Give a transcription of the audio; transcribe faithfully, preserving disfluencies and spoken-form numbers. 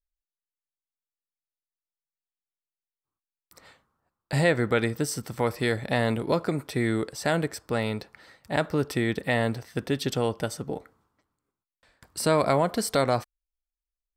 Hey everybody, this is the fourth here, and welcome to Sound Explained, Amplitude, and the Digital Decibel. So I want to start off